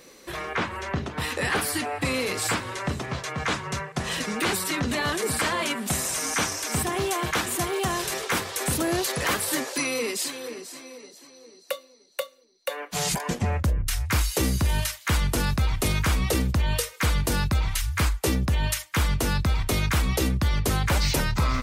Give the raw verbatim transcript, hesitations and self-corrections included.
Отцепись, без тебя заеб... Зая, зая, слышь, отцепись.